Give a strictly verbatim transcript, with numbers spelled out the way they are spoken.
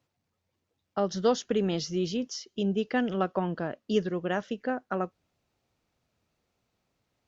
Els dos primers dígits indiquen la conca hidrogràfica a la qual correspon.